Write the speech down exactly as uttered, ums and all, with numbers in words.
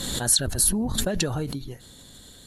مصرف سوخت و جاهای دیگه.